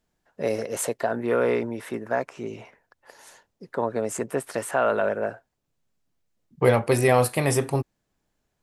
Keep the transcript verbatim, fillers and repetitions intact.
eh, ese cambio en mi feedback y, y como que me siento estresado, la verdad. Bueno, pues digamos que en ese punto